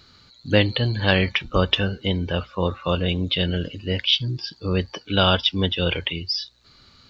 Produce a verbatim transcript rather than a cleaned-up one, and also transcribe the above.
Benton held Bottle in the four following general elections with large majorities.